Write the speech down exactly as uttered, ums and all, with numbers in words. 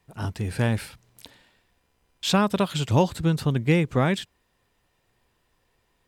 A T vijf. Zaterdag is het hoogtepunt van de Gay Pride.